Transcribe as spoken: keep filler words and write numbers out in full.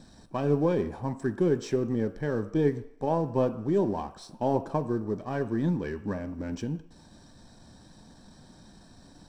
By the way, Humphrey Good showed me a pair of big, ball-butt wheel locks, all covered with ivory inlay, Rand mentioned.